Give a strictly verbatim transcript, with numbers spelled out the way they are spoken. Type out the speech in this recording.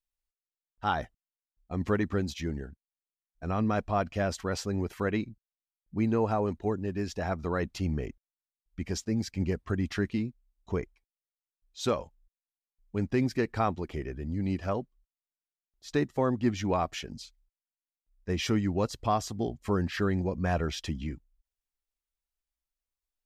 Hi, I'm Freddie Prinze Junior, and on my podcast, Wrestling with Freddie, we know how important it is to have the right teammate, because things can get pretty tricky quick. So, when things get complicated and you need help, State Farm gives you options. They show you what's possible for ensuring what matters to you.